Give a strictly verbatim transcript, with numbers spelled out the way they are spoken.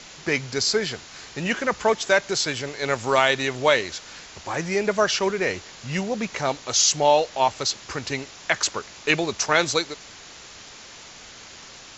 big decision. And you can approach that decision in a variety of ways. But by the end of our show today, you will become a small office printing expert, able to translate the